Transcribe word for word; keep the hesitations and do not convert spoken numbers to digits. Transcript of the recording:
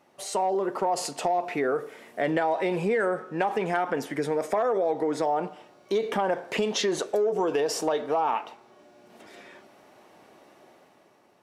solid across the top here, and now in here nothing happens because when the firewall goes on, it kind of pinches over this like that.